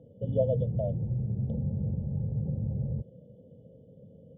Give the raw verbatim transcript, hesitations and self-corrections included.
India का झंडा है।